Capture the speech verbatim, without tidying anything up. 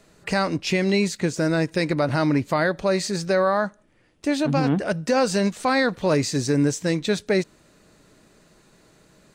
counting chimneys, because then I think about how many fireplaces there are. There's about mm-hmm. a dozen fireplaces in this thing just based